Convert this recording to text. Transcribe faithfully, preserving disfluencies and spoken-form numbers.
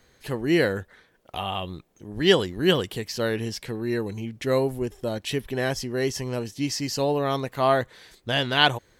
career. Um, really, really kickstarted his career when he drove with uh, Chip Ganassi Racing. That was D C Solar on the car. Then that